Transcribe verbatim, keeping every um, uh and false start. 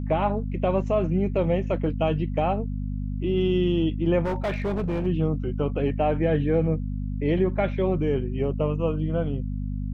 carro, que tava sozinho também, só que ele tava de carro, e, e levou o cachorro dele junto. Então ele tava viajando, ele e o cachorro dele, e eu tava sozinho na minha.